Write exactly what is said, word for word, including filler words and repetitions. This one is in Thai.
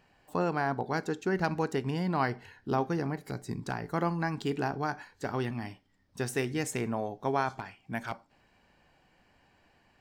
เฟอร์มาบอกว่าจะช่วยทำโปรเจกต์นี้ให้หน่อยเราก็ยังไม่ตัดสินใจก็ต้องนั่งคิดแล้วว่าจะเอายังไงจะเซเยสเซโนก็ว่าไปนะครับ